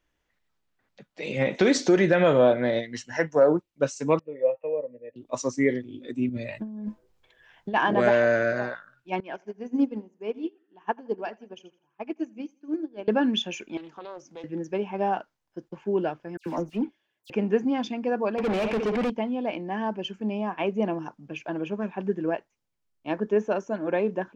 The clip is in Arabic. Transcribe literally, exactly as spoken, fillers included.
يعني توي ستوري ده ما ب... ما- مش بحبه قوي، بس برضه يعتبر من الاساطير القديمه يعني. مم. لا انا بحب، و يعني اصل ديزني بالنسبه لي لحد دلوقتي بشوفها. حاجه سبيس تون غالبا مش هشوف، يعني خلاص بقت بالنسبه لي حاجه في الطفوله، فاهم قصدي؟ لكن ديزني عشان كده بقول لك ان هي كاتيجوري تانية، لانها بشوف ان هي عادي، انا مه- بش... انا بشوفها لحد دلوقتي. يعني كنت لسه اصلا قريب داخله